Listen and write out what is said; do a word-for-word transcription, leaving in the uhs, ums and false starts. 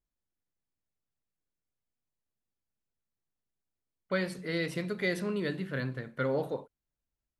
Pues eh, siento que es a un nivel diferente, pero ojo.